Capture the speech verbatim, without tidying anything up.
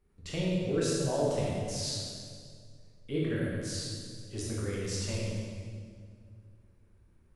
Taint worse than all taints. Ignorance is the greatest taint.